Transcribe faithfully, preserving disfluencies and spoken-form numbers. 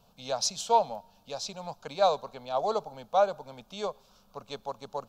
Y así somos, y así nos hemos criado, porque mi abuelo, porque mi padre, porque mi tío, porque, porque, porque